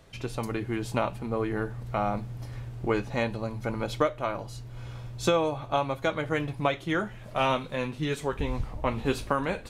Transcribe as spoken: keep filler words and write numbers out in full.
to somebody who's not familiar um, with handling venomous reptiles. So um, I've got my friend Mike here, um, and he is working on his permit.